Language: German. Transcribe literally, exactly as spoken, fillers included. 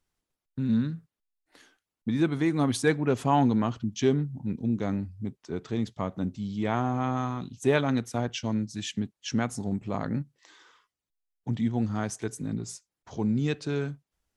Mhm. Mit dieser Bewegung habe ich sehr gute Erfahrungen gemacht im Gym und im Umgang mit äh, Trainingspartnern, die ja sehr lange Zeit schon sich mit Schmerzen rumplagen. Und die Übung heißt letzten Endes pronierte